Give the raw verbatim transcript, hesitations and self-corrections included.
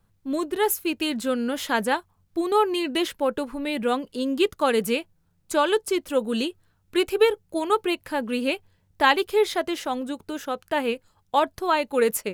মুদ্রাস্ফীতির জন্য সাজা পুনর্নির্দেশ পটভূমির রং ইঙ্গিত করে যে, চলচ্চিত্রগুলি পৃথিবীর কোনও প্রেক্ষাগৃহে তারিখের সাথে সংযুক্ত সপ্তাহে অর্থ আয় করেছে।